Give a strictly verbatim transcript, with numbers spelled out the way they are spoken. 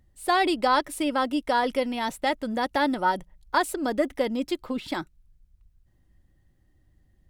साढ़ी गाह्क सेवा गी काल करने आस्तै तुं'दा धन्नवाद। अस मदद करने च खुश आं।